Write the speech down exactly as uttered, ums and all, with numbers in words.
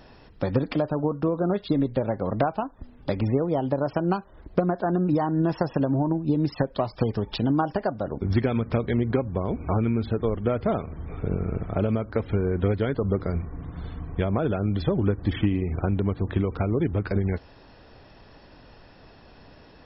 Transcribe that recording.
በድርቅ ለተጎዱ ወገኖች የሚደረገው እርዳታ በጊዜው ያልደረሰና በመጠንም ያነሰ ስለመሆኑ የሚሰጡ አስተያየቶችንም አልተቀበሉም። እዚህ ጋር መታወቅ የሚገባው አሁን የምንሰጠው እርዳታ ዓለም አቀፍ ደረጃውን የጠበቀ ነው። ያ ማለት አንድ ሰው ሁለት ሺህ አንድ መቶ ኪሎ ካሎሪ በቀን